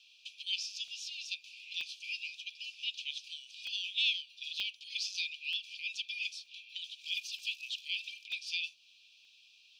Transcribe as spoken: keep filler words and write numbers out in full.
Prices of the season. There's finance with no interest for a full year. Closeout prices on all kinds of bikes. Here's Bikes and Fitness grand opening sale.